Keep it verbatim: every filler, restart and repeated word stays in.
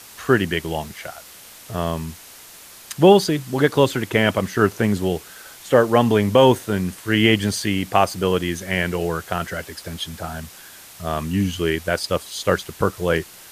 pretty big long shot. Um, but we'll see. We'll get closer to camp. I'm sure things will start rumbling both in free agency possibilities and or contract extension time. Um, usually that stuff starts to percolate